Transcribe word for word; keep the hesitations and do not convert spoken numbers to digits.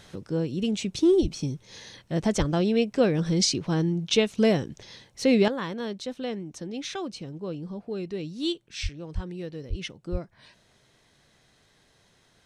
首歌一定去拼一拼。呃，他讲到因为个人很喜欢 Jeff Lynne， 所以原来呢 Jeff Lynne 曾经授权过银河护卫队一使用他们乐队的一首歌。